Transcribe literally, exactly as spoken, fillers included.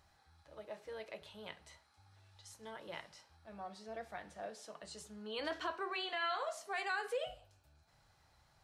that like I feel like I can't. Just not yet. My mom's just at her friend's house, so it's just me and the pupperinos, right, Ozzy?